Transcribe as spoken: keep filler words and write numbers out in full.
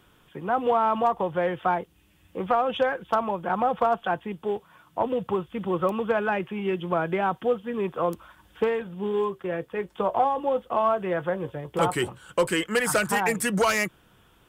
So now more more can verify. In fact, some of them are fast people. Almost post people, almost like they are posting it on Facebook, uh, TikTok, almost all their friends and platforms. Okay, okay. Many Santi Inti Boyen